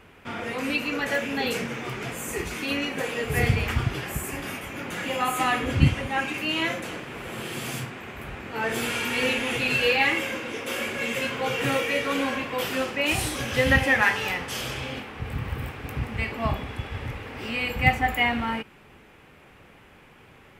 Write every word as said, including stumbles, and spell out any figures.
Mummy की मदद नहीं, टीवी सबसे पहले के पापा ड्यूटी पे जा चुके हैं और मेरी ड्यूटी ये है, इनकी कॉपियों पे, दोनों की कॉपियों पे जल्द चढ़ानी है। देखो ये कैसा टाइम आ